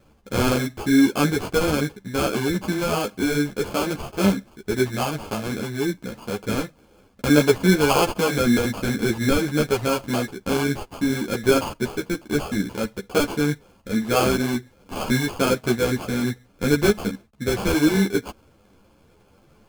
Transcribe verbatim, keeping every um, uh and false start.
uh, to understand that reaching out is a sign of strength. It is not a sign of weakness, okay? And number two, the last one I mentioned is men's mental health might urge to address specific issues like depression, anxiety, suicide prevention, and addiction. They say really it's